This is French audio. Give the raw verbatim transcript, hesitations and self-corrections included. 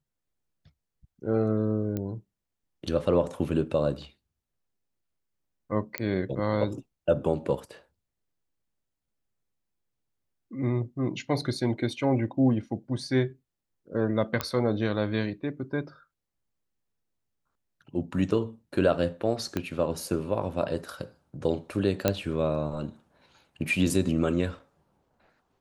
Euh, Il va falloir trouver le paradis. ok, Bonne porte. paradis. La bonne porte. Mhm. Je pense que c'est une question, du coup, où il faut pousser euh, la personne à dire la vérité, peut-être. Ou plutôt que la réponse que tu vas recevoir va être, dans tous les cas, tu vas l'utiliser d'une manière.